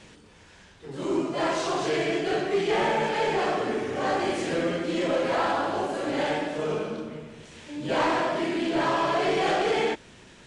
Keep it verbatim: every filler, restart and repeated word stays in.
Tout a changé depuis hier et la rue a des yeux qui regardent aux fenêtres. Il y a du lilas et il y a des...